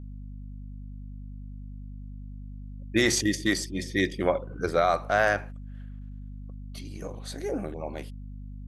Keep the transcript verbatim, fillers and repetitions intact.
Sì, sì, sì, sì, sì, ci vo esatto. Eh. Dio, sai che non gliel'ho mai